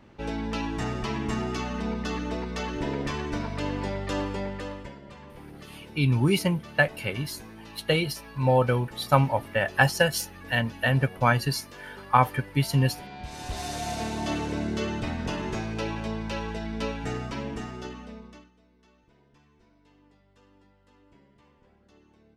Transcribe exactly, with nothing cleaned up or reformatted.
In recent decades, states modeled some of their assets and enterprises after business.